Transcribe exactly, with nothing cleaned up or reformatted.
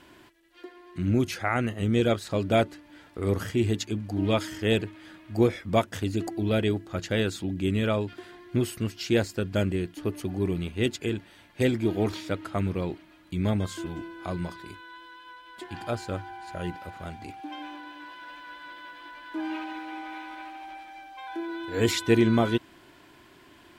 Мучхан эмираб солдат урхи хечиб гула хер гох бақхизик уларев пачаясул генерал нус нус чияста данде цоцу гуруни хечел хелги горшла камурал имамасул алмахти икаса Саид Афанди عشتري المغرب